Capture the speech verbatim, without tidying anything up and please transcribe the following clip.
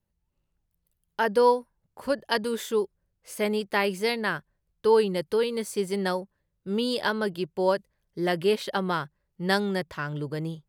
ꯑꯗꯣ ꯈꯨꯠ ꯑꯗꯨꯁꯨ ꯁꯦꯅꯤꯇꯥꯏꯖꯔꯅ ꯇꯣꯏꯅ ꯇꯣꯏꯅ ꯁꯤꯖꯤꯟꯅꯧ, ꯃꯤ ꯑꯃꯒꯤ ꯄꯣꯠ ꯂꯒꯦꯖ ꯑꯃ ꯅꯪꯅ ꯊꯥꯡꯂꯨꯒꯅꯤ꯫